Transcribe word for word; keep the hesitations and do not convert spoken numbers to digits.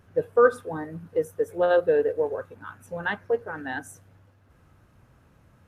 the first one is this logo that we're working on. So when I click on this,